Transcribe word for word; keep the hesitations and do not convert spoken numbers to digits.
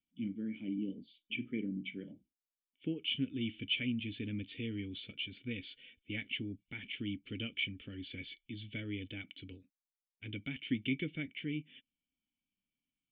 you know, very high yields to create our material. Fortunately for changes in a material such as this, the actual battery production process is very adaptable. And a battery gigafactory